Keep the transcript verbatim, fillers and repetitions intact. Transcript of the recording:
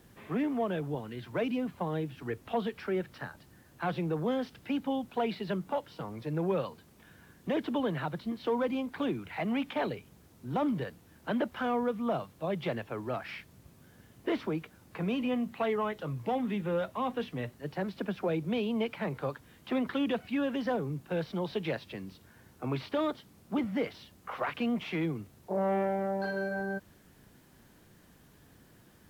Room one oh one is Radio five's repository of tat, housing the worst people, places and pop songs in the world. Notable inhabitants already include Henry Kelly, London, and The Power of Love by Jennifer Rush. This week, comedian, playwright and bon viveur Arthur Smith attempts to persuade me, Nick Hancock, to include a few of his own personal suggestions. And we start with this cracking tune.